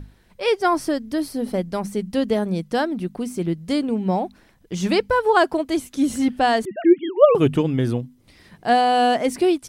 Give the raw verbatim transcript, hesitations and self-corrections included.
Et dans ce, de ce fait, dans ces deux derniers tomes, du coup, c'est le dénouement. Je vais pas vous raconter ce qui s'y passe. Retourne maison. Euh, est-ce que